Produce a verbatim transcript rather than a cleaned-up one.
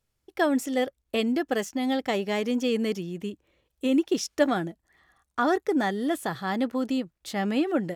ഈ കൗൺസിലർ എൻറെ പ്രശ്നങ്ങൾ കൈകാര്യം ചെയ്യുന്ന രീതി എനിക്ക് ഇഷ്ടമാണ്. അവർക്ക് നല്ല സഹാനുഭൂതിയും ക്ഷമയും ഉണ്ട്.